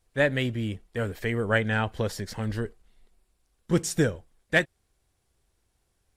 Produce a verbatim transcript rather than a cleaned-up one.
that may be, they're the favorite right now, plus six hundred. But still, that